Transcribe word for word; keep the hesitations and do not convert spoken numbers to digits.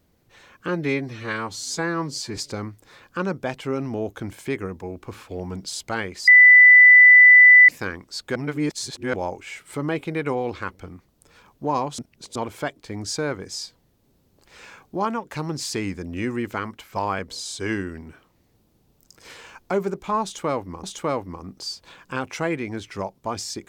an in-house sound system, and a better and more configurable performance space. Thanks Gunnvir Walsh for making it all happen, whilst it's not affecting service. Why not come and see the new revamped Vibe soon? Over the past twelve months, twelve months, our trading has dropped by six